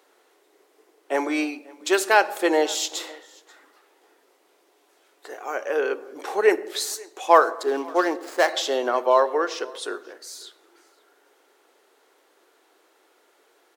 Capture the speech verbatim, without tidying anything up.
And we just got finished an important part, an important section of our worship service.